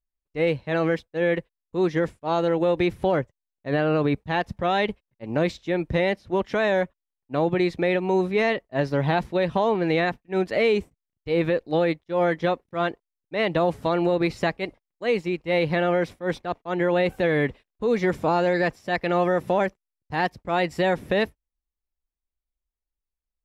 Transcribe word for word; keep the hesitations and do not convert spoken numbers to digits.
Day, Hanover's third. Who's your father will be fourth. And then it'll be Pat's Pride and Nice Jim Pants will try her. Nobody's made a move yet as they're halfway home in the afternoon's eighth. David Lloyd George up front. Mando Fun will be second. Lazy Day, Hanover's first up underway third. Who's your father gets second over fourth. Pat's Pride's there fifth.